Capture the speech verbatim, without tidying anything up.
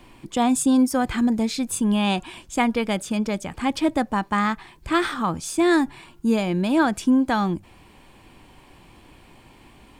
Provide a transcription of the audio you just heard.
专心做他们的事情。诶，像这个牵着脚踏车的爸爸，他好像也没有听懂。